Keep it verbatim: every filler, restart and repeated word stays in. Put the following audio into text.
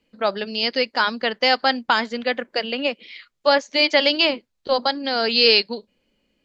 Problem नहीं है, तो एक काम करते हैं, अपन पांच दिन का ट्रिप कर लेंगे। फर्स्ट डे चलेंगे तो अपन अ, ये